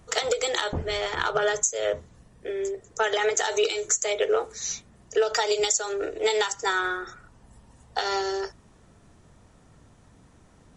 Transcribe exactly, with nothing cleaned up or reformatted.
እንደገና አባላት ፓርላመንት አብዩ ኤንክስታይድሎ ሎካሊ ነሶም ነናትና